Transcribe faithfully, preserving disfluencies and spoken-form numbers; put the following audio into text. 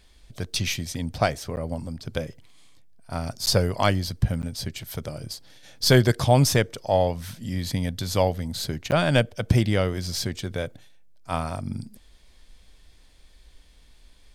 the tissues in place where I want them to be. Uh, so I use a permanent suture for those. So the concept of using a dissolving suture, and a, a P D O is a suture that um,